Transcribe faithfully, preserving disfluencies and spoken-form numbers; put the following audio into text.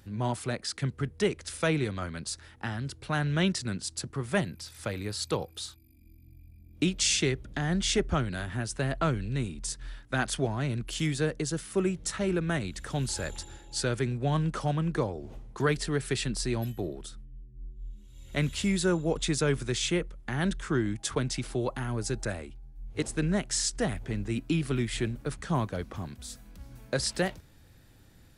Marflex can predict failure moments and plan maintenance to prevent failure stops. Each ship and ship owner has their own needs. That's why Encusa is a fully tailor-made concept, serving one common goal: greater efficiency on board. Encusa watches over the ship and crew twenty-four hours a day. It's the next step in the evolution of cargo pumps. A step